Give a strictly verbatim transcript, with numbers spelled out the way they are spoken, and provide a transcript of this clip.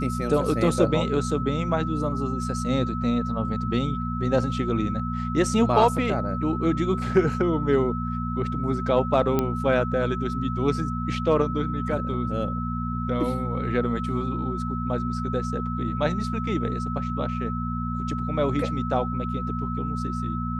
Sim, sim, então, sessenta, então eu, sou bem, eu sou bem mais dos anos sessenta, oitenta, noventa, bem, bem das antigas ali, né? E assim, o Massa, pop, eu, eu digo que o meu gosto musical parou, foi até ali dois mil e doze, estourando dois mil e quatorze. É, é. Então, eu, geralmente eu, eu escuto mais música dessa época aí. Mas me explica aí, velho, essa parte do axé. Tipo, como é o ritmo e tal, como é que entra, porque eu não sei se...